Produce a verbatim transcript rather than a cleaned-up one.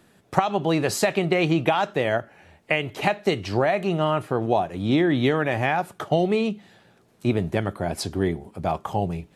probably the second day he got there, and kept it dragging on for what, a year, year and a half? Comey, even Democrats agree about Comey.